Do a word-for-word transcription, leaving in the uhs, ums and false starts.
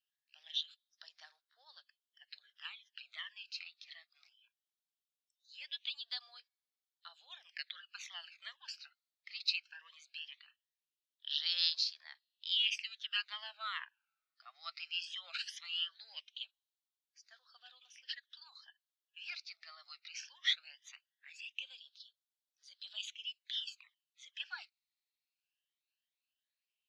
положив байдару полог, который дали в приданое чайки родные. Едут они домой, а ворон, который послал их на остров, кричит вороне с берега: «Женщина, есть ли у тебя голова? Кого ты везешь в своей лодке?» Старуха-ворона слышит плохо, вертит головой, прислушивается, а зять говорит ей: «Запевай скорее песню, запевай!»